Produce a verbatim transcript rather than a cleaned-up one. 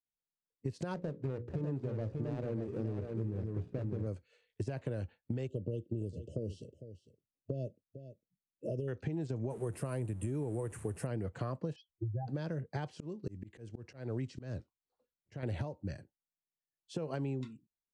It's not that their opinions of us matter in the, in the, in the, in the perspective of, is that going to make or break me as a person? But, but are there opinions of what we're trying to do or what we're trying to accomplish? Does that matter? Absolutely, because we're trying to reach men, trying to help men. So, I mean,